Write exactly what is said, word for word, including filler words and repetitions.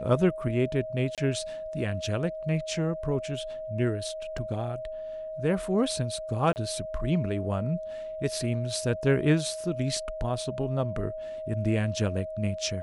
other created natures, the angelic nature approaches nearest to God. Therefore, since God is supremely one, it seems that there is the least possible number in the angelic nature.